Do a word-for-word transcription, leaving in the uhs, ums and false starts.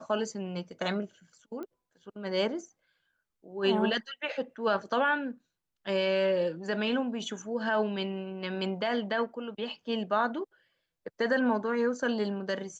خالص ان تتعمل في فصول فصول مدارس، اه. والولاد دول بيحطوها. فطبعا آه، زمايلهم بيشوفوها، ومن من ده لده وكله بيحكي لبعضه. ابتدى الموضوع يوصل للمدرسين